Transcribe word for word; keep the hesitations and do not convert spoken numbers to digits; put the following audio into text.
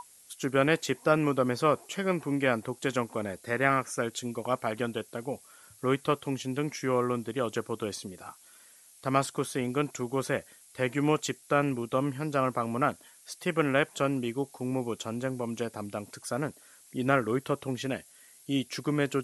주변의 집단 무덤에서 최근 붕괴한 독재 정권의 대량 학살 증거가 발견됐다고 로이터 통신 등 주요 언론들이 어제 보도했습니다. 다마스쿠스 인근 두 곳의 대규모 집단 무덤 현장을 방문한 스티븐 랩 전 미국 국무부 전쟁범죄 담당 특사는 이날 로이터 통신에 이 죽음의 조직